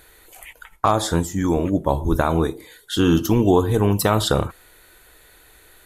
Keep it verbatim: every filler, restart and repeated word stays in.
阿城区文物保护单位是中国黑龙江省